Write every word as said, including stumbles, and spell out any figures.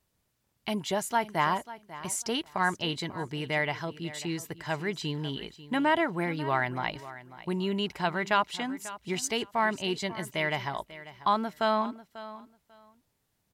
And just like that, a State Farm agent will be there to help you choose the coverage you need, no matter where you are in life. When you need coverage options, your State Farm agent is there to help. On the phone,